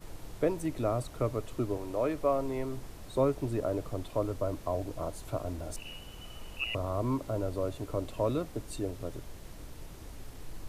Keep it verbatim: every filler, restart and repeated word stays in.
Wenn Sie Glaskörpertrübung neu wahrnehmen, sollten Sie eine Kontrolle beim Augenarzt veranlassen. Im Rahmen einer solchen Kontrolle bzw.